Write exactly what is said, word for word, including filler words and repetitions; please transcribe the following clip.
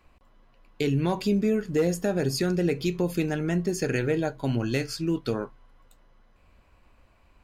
El Mockingbird de esta versión del equipo finalmente se revela como Lex Luthor.